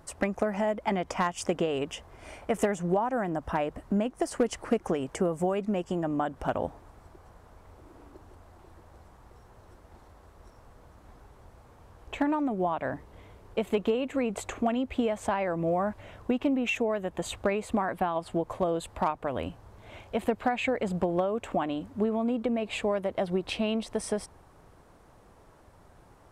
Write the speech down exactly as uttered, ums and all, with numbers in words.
sprinkler head and attach the gauge. If there's water in the pipe, make the switch quickly to avoid making a mud puddle. Turn on the water. If the gauge reads twenty P S I or more, we can be sure that the spray smart valves will close properly. If the pressure is below twenty, we will need to make sure that as we change the system